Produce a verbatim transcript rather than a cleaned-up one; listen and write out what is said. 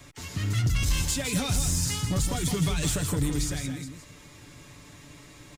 Jay Huss. When I spoke to him about this record, he was saying